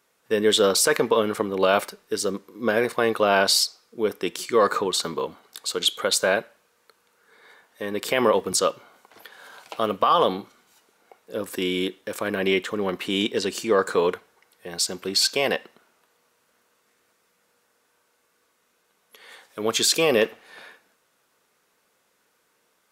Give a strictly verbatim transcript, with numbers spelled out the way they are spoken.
Then there's a second button from the left, is a magnifying glass with the Q R code symbol. So just press that and the camera opens up. On the bottom of the F I ninety-eight twenty-one P is a Q R code, and simply scan it. And once you scan it,